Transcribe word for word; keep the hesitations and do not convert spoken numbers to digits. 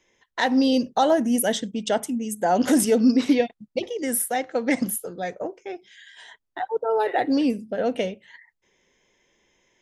I mean, all of these, I should be jotting these down because you're you're making these side comments. I'm like, okay, I don't know what that means, but okay.